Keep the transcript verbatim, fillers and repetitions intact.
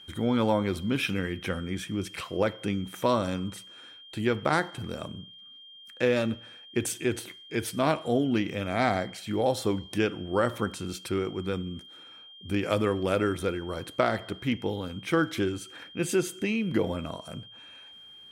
Going along his missionary journeys, he was collecting funds to give back to them. And it's it's it's not only in Acts, you also get references to it within the other letters that he writes back to people and churches. And it's this theme going on.